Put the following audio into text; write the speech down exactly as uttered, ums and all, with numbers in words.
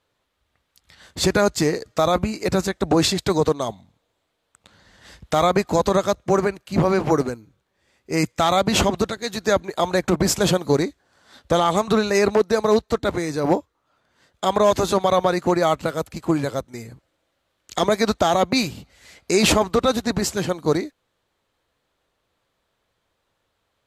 সেটা হচ্ছে তারাবি, এটা হচ্ছে একটা বৈশিষ্ট্যগত নাম। তারাবি কত রাকাত পড়বেন, কিভাবে পড়বেন, এই তারাবি শব্দটাকে যদি আপনি আমরা একটু বিশ্লেষণ করি তাহলে আলহামদুলিল্লাহ এর মধ্যে আমরা উত্তরটা পেয়ে যাব। আমরা অথচ মারামারি করি আট রাকাত কি কুড়ি রাকাত নিয়ে। আমরা কিন্তু তারাবি এই শব্দটা যদি বিশ্লেষণ করি